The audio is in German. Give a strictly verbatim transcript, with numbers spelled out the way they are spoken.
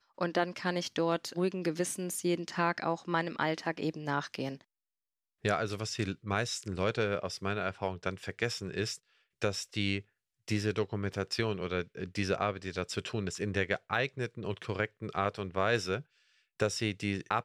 Und dann kann ich dort ruhigen Gewissens jeden Tag auch meinem Alltag eben nachgehen. Ja, also was die meisten Leute aus meiner Erfahrung dann vergessen ist, dass die diese Dokumentation oder diese Arbeit, die da zu tun ist, in der geeigneten und korrekten Art und Weise, dass sie die